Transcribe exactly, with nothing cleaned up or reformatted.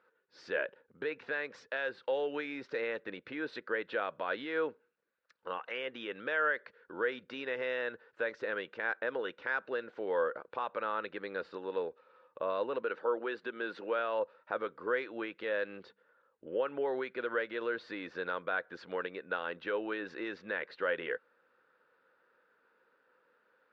set. Big thanks, as always, to Anthony Pusick. Great job by you. Uh, Andy and Merrick, Ray Dinahan. Thanks to Emily, Ka- Emily Kaplan for popping on and giving us a little, uh, a little bit of her wisdom as well. Have a great weekend. One more week of the regular season. I'm back this morning at nine. Joe Wiz is next right here.